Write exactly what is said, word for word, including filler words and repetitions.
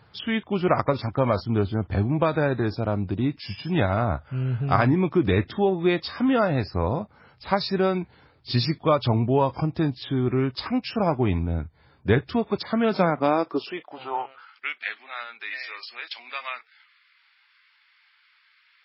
수익 구조를 아까도 잠깐 말씀드렸지만 배분받아야 될 사람들이 주주냐 음흠. 아니면 그 네트워크에 참여해서 사실은 지식과 정보와 콘텐츠를 창출하고 있는 네트워크 참여자가 그 수익 구조를 배분하는 데 있어서의 정당한